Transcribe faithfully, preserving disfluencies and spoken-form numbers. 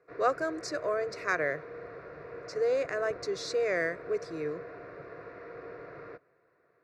Welcome to Orange Hatter. Today I'd like to share with you